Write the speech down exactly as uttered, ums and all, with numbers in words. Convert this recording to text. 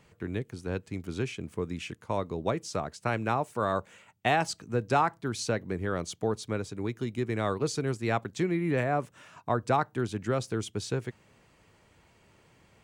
Doctor Nick is the head team physician for the Chicago White Sox. Time now for our Ask the Doctor segment here on Sports Medicine Weekly, giving our listeners the opportunity to have our doctors address their specific